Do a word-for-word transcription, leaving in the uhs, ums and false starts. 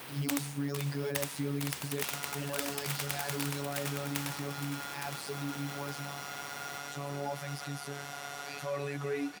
He was really good at feeling his position, and when like he had a reliability in the field, he absolutely was not. So all things considered, I totally agree.